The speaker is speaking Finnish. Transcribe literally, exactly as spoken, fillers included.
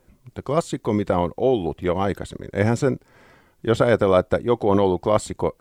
Mutta klassikko, mitä on ollut jo aikaisemmin, eihän sen, jos ajatellaan, että joku on ollut klassikko